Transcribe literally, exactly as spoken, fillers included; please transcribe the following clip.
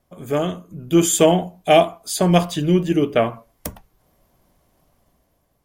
vingt deux cents à San Martino di Lota